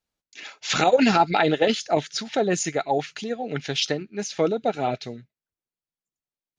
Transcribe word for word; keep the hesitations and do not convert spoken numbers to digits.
Frauen haben ein Recht auf zuverlässige Aufklärung und verständnisvolle Beratung.